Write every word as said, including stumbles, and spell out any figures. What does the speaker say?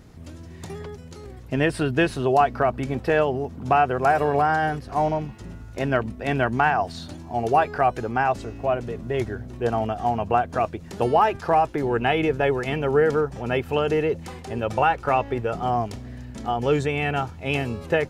And this is this is a white crappie. You can tell by their lateral lines on them and their and their mouths. On a white crappie, the mouths are quite a bit bigger than on a, on a black crappie. The white crappie were native. They were in the river when they flooded it, and the black crappie, the um, um, Louisiana and Texas